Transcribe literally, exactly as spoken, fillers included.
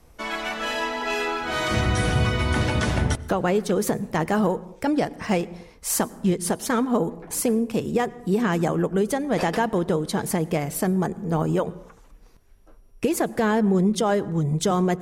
各位早晨，大家好。今日係十月十三號，星期一。以下由陸女真為大家報道詳細嘅新聞內容。幾十架滿載援助物